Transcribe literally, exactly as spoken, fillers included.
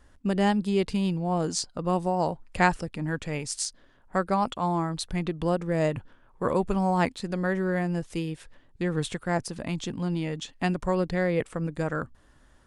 Madame Guillotine was, above all, Catholic in her tastes. Her gaunt arms, painted blood red, were open alike to the murderer and the thief, the aristocrats of ancient lineage, and the proletariat from the gutter.